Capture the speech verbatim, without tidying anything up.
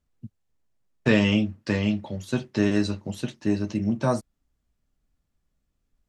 Tem, tem, com certeza, com certeza. Tem muitas